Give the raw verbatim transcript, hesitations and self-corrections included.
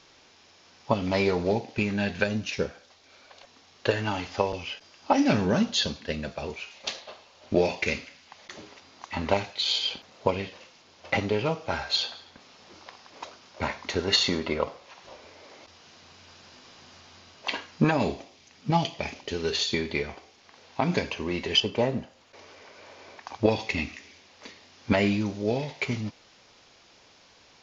Well, may your walk be an adventure. Then I thought, I'm going to write something about walking. And that's what it ended up as. Back to the studio. No, not back to the studio. I'm going to read it again. Walking. May you walk in